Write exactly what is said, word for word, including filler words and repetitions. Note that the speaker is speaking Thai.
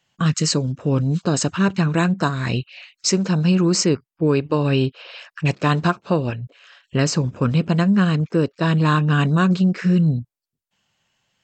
อาจจะส่งผลต่อสภาพทางร่างกายซึ่งทำให้รู้สึกป่วยบ่อยขาดการพักผ่อนและส่งผลให้พนักงานเกิดการลางานมากยิ่งขึ้น